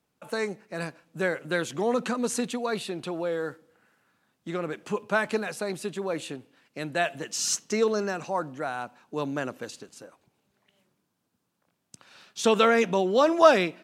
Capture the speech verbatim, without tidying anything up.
thing, and there, there's going to come a situation to where you're going to be put back in that same situation, and that that's still in that hard drive will manifest itself. So there ain't but one way